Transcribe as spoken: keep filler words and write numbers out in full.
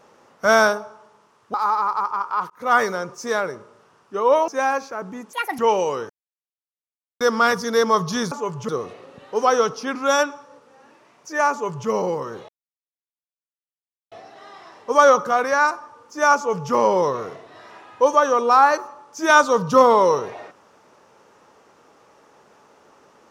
uh, are, are, are crying and tearing. Your own tears shall be tears of joy. In the mighty name of Jesus, of joy. Over your children, tears of joy. Over your career, tears of joy. Over your life, tears of joy.